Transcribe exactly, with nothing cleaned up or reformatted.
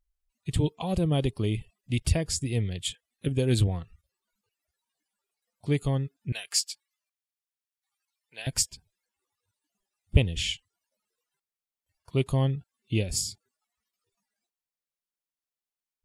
it will automatically detect the image if there is one. Click on Next. Next. Finish. Click on Yes.